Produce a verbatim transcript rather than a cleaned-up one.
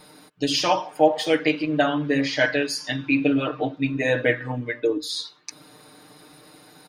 The shocked folks were taking down their shutters and people were opening their bedroom windows.